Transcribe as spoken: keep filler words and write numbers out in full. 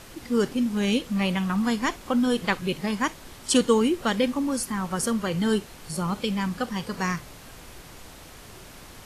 Thừa Thiên Huế, ngày nắng nóng gay gắt, có nơi đặc biệt gay gắt. Chiều tối và đêm có mưa rào và dông vài nơi, gió Tây Nam cấp hai, cấp ba.